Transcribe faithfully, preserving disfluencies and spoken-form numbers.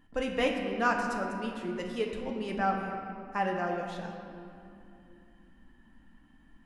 But he begged me not to tell Dmitri that he had told me about him, added Alyosha.